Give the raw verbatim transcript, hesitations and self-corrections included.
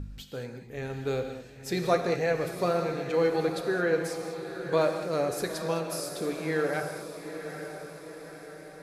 thing. And uh, it seems like they have a fun and enjoyable experience, but uh, six months to a year after